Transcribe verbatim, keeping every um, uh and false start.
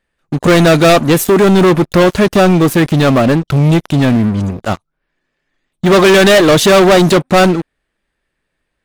우크라이나가 옛 소련으로부터 탈퇴한 것을 기념하는 독립기념일입니다. 이와 관련해 러시아와 인접한